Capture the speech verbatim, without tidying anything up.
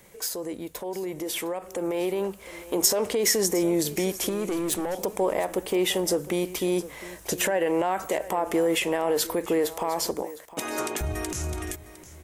so that you totally disrupt the mating. In some cases they use B T, they use multiple applications of B T to try to knock that population out as quickly as possible.